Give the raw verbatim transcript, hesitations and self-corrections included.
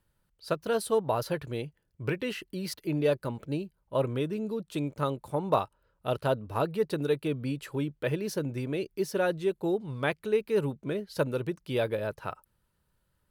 सत्रह सौ बासठ में ब्रिटिश ईस्ट इंडिया कंपनी और मेदिंगु चिंगथांग खोम्बा अर्थात् भाग्यचंद्र के बीच हुई पहली संधि में इस राज्य को मेक्ले के रूप में संदर्भित किया गया था।